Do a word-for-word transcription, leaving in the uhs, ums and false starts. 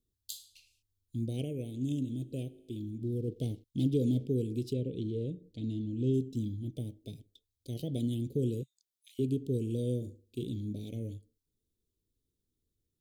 Mbaraga aneno matek pimo buru pak ma jo mapol gicito iye ka neno lee tim mapatpat kaka ba nyankole ayigi pol loyo ki i Mbaraga.